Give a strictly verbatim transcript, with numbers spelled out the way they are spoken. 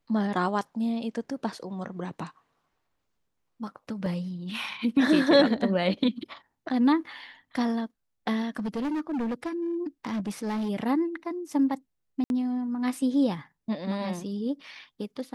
merawatnya itu tuh pas umur berapa? Waktu bayi. Jujur waktu bayi. Karena kalau uh, kebetulan aku dulu kan habis lahiran kan sempat menye- mengasihi ya. Mm-mm. Mengasihi itu